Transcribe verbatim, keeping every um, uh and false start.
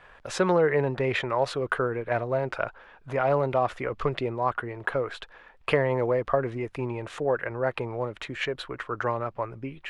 A similar inundation also occurred at Atalanta, the island off the Opuntian Locrian coast, carrying away part of the Athenian fort and wrecking one of two ships which were drawn up on the beach.